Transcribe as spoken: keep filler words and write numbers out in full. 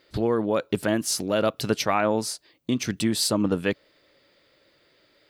explore what events led up to the trials, introduce some of the victims.